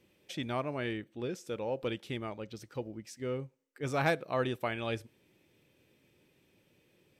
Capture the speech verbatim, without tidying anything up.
Actually not on my list at all, but it came out like just a couple weeks ago because I had already finalized